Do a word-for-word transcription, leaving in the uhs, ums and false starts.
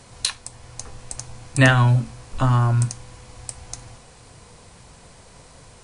Now, um,